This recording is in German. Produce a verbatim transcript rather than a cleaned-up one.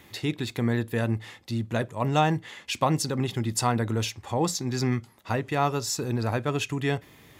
täglich gemeldet werden, die bleibt online. Spannend sind aber nicht nur die Zahlen der gelöschten Posts in diesem Halbjahres, in dieser Halbjahresstudie.